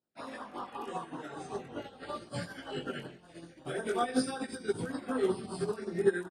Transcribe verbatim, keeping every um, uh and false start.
I've divided this out into three groups.